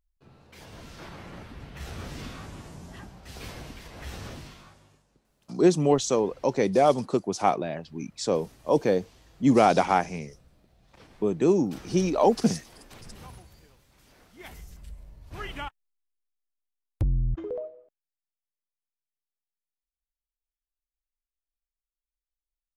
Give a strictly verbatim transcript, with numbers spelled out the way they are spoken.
It's more so, okay, Dalvin Cook was hot last week. So, okay, you ride the high hand. But, dude, he open.